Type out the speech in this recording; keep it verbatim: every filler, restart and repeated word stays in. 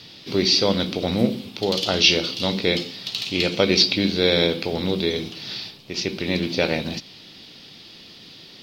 positionne pour nous pour agir. Donc euh, il n'y a pas d'excuse pour nous de, de se plaindre du terrain.